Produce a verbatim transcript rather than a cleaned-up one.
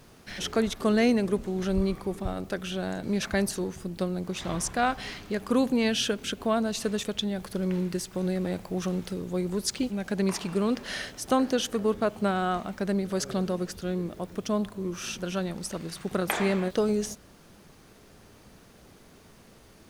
Szkolić kolejne grupy urzędników, a także mieszkańców Dolnego Śląska, jak również przekładać te doświadczenia, którymi dysponujemy jako Urząd Wojewódzki na akademicki grunt. Stąd też wybór padł na Akademię Wojsk Lądowych, z którym od początku już wdrażania ustawy współpracujemy. To jest